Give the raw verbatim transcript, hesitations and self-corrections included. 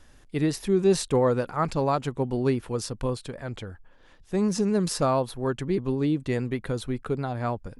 It is through this door that ontological belief was supposed to enter. Things in themselves were to be believed in because we could not help it.